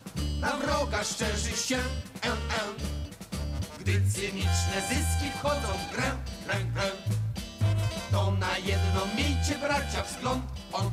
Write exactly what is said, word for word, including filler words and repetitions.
Na wroga szczerzy się, e, e. Gdy cyniczne zyski wchodzą w grę, grę, grę. To na jedno miejcie bracia wzgląd, on,